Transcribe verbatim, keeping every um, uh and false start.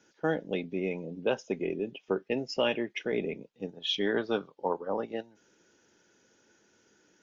currently being investigated for insider trading in the shares of Aurelian.